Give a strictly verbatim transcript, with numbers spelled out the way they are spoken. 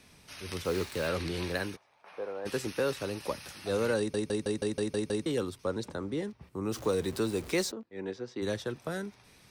Pues obvio quedaron bien grandes. Pero la neta sin pedo salen cuatro. Ya doradito, y a los panes también. Unos cuadritos de queso. Mayonesa sriracha al pan.